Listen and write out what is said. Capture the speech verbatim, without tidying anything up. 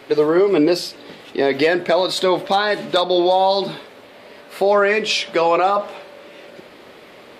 to the room, and this, you know, again, pellet stove pipe, double walled, four inch going up.